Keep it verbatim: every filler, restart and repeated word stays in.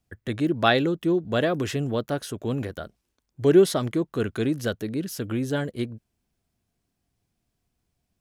म्हणटकीर बायलो त्यो बऱ्या भशेन वताक सुकोवन घेतात. बऱ्यो सामक्यो करकरीत जातकीर सगळीं जाण एक